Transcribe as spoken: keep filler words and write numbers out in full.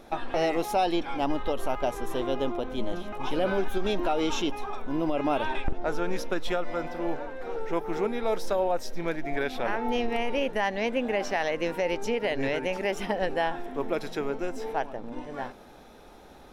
Rusalii ne-am întors acasă să-i vedem pe tineri și le mulțumim că au ieșit în număr mare. Ați venit special pentru Jocul Junilor sau ați nimerit din greșeală? Am nimerit, dar nu e din greșeală, e din fericire, din nu fericire. E din greșeală, da. Vă place ce vedeți? Foarte mult, da.